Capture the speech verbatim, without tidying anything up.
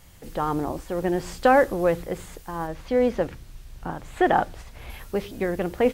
abdominals. So we're going to start with a uh, series of uh, sit-ups. With you're going to place